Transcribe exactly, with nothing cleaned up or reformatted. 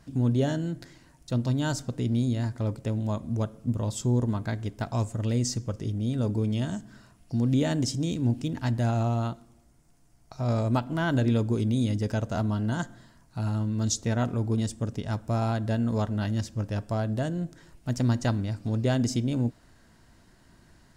Kemudian contohnya seperti ini ya, kalau kita mau buat brosur maka kita overlay seperti ini logonya. Kemudian di sini mungkin ada uh, makna dari logo ini ya, Jakarta Amanah, uh, Monstera logonya seperti apa dan warnanya seperti apa dan macam-macam ya. Kemudian di sini